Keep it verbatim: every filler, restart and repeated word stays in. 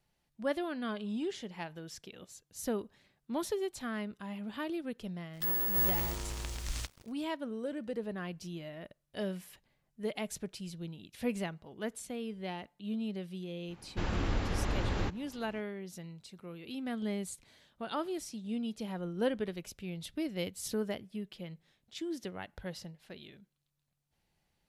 whether or not you should have those skills. So most of the time, I highly recommend that we have a little bit of an idea of the expertise we need. For example, let's say that you need a V A to, to schedule newsletters and to grow your email list. Well, obviously, you need to have a little bit of experience with it so that you can choose the right person for you.